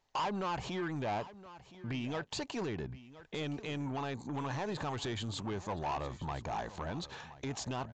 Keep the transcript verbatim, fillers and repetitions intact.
I'm not hearing that being articulated. And and when I when I have these conversations with a lot of my guy friends, it's not